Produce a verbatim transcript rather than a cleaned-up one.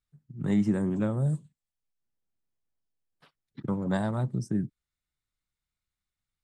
Necesitan la más. No, nada más, entonces